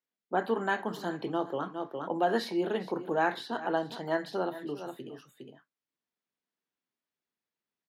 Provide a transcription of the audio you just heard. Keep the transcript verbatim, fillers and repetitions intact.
Va tornar a Constantinoble, on va decidir reincorporar-se a l'ensenyança de la filosofia.